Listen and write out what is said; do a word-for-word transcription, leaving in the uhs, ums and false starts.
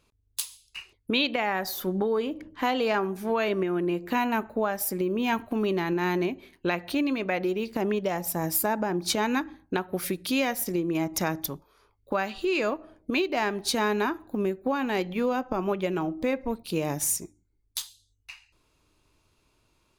Mida ya asubuhi, hali ya mvua imeonekana kuwa asilimia kumi na nane, lakini imebadilika mida ya saa saba mchana na kufikia asilimia tatu. Kwa hiyo, mida ya mchana kumekuwa na jua pamoja na upepo kiasi.